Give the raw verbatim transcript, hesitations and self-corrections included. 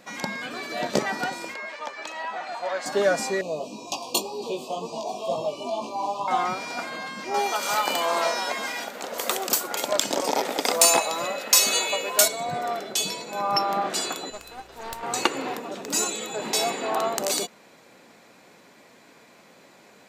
faut rester assez euh, très fin pour faire la boue.